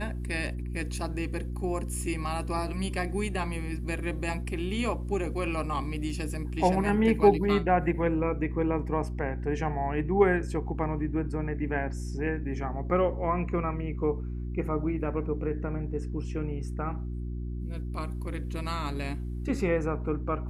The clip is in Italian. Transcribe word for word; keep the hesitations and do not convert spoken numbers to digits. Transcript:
che, che ha dei percorsi, ma la tua amica guida mi verrebbe anche lì, oppure quello no, mi dice Ho un semplicemente amico quali fa. guida di quel- di quell'altro aspetto, diciamo, i due si occupano di due zone diverse, diciamo, però ho anche un amico che fa guida proprio prettamente escursionista. Nel parco regionale. Sì, sì, esatto, il parco